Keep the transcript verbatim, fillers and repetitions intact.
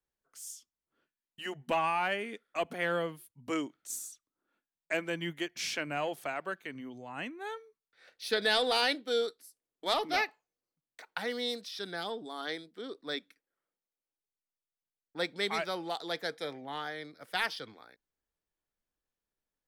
You buy a pair of boots and then you get Chanel fabric and you line them? Chanel lined boots. Well, no. that, I mean, Chanel lined boot, like, like maybe I, the, like a, the line, a fashion line.